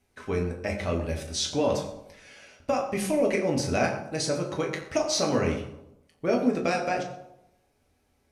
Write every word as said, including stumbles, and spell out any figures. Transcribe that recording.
when Echo left the squad. But before I get on to that, let's have a quick plot summary. We open with the Bad Batch